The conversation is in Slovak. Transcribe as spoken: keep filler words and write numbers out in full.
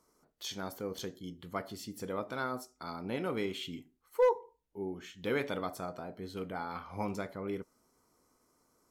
třináctého třetího dva tisíce devatenáct a nejnovější, fu, už dvacátá devátá epizoda Honza Cavalier.